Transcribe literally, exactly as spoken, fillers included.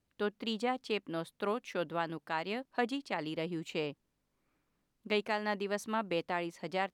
તો ત્રીજા ચેપનો સ્ત્રોત શોધવાનું કાર્ય હજી ચાલી રહ્યું છે. ગઈકાલના દિવસમાં બેતાળીસ હજાર